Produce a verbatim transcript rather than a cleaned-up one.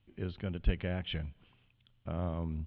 is going to take action. Um,